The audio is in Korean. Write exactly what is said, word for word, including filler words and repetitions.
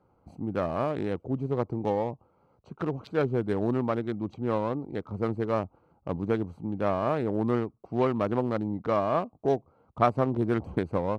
있습니다. 예, 고지서 같은 거 체크를 확실히 하셔야 돼요. 오늘 만약에 놓치면 예, 가산세가 아, 무지하게 붙습니다. 예, 오늘 구월 마지막 날이니까 꼭 가상 계좌를 통해서